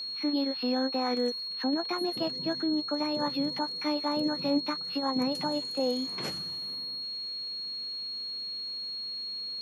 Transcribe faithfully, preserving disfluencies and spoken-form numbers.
すぎる仕様である。そのため結局ニコライは重特化以外の選択肢はないと言っていい。